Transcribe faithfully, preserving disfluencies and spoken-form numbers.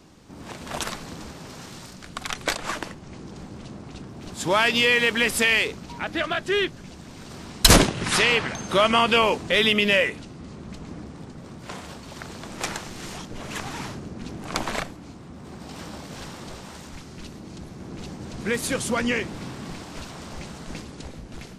Soignez les blessés. Affirmatif. Cible, commando, éliminé. Blessure soignée.